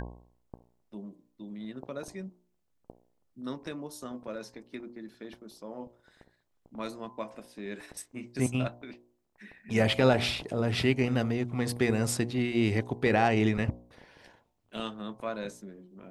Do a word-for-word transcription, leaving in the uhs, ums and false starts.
do, do menino, parece que não tem emoção. Parece que aquilo que ele fez foi só mais uma quarta-feira, assim, Sim. sabe? E acho que ela, ela chega ainda meio com uma esperança de recuperar ele, né? Aham, parece mesmo.